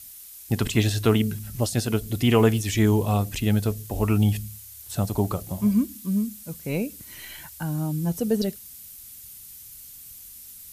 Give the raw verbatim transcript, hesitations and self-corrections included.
mně to přijde, že se to líbí, vlastně se do, do té role víc vžiju a přijde mi to pohodlný se na to koukat. No. Mm-hmm, mm-hmm, OK. Um, na co bys řekl?